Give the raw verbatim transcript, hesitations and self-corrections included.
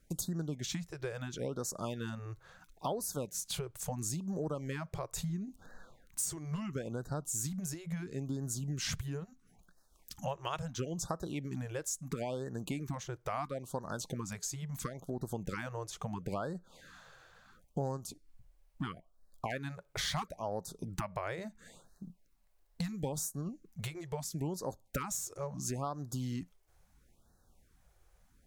Team in der Geschichte der N H L, das einen Auswärtstrip von sieben oder mehr Partien zu null beendet hat. Sieben Siege in den sieben Spielen. Und Martin Jones hatte eben in den letzten drei einen Gegentorschnitt da dann von eins Komma siebenundsechzig, Fangquote von dreiundneunzig Komma drei und ja, einen Shutout dabei in Boston gegen die Boston Bruins. Auch das, äh, sie haben die